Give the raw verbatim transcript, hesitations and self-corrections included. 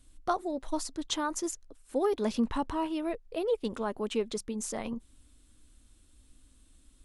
Above all possible chances, avoid letting Papa hear anything like what you have just been saying.